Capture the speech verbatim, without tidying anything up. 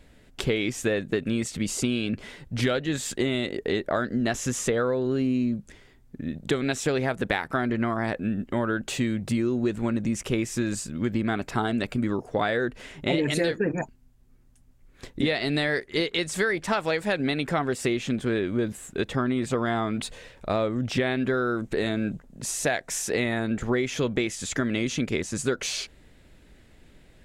case that, that needs to be seen. Judges uh, aren't necessarily... don't necessarily have the background in order, in order to deal with one of these cases with the amount of time that can be required. And, and yeah, and there it, it's very tough. Like, I've had many conversations with, with attorneys around uh, gender and sex and racial-based discrimination cases. They're